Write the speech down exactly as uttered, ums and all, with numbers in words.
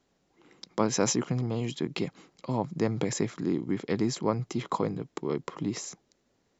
but subsequently managed to get all of them back safely with at least one thief caught in the by Police